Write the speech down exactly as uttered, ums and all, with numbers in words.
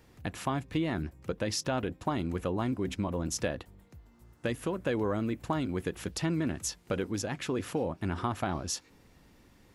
at five p m, but they started playing with a language model instead. They thought they were only playing with it for ten minutes, but it was actually four and a half hours.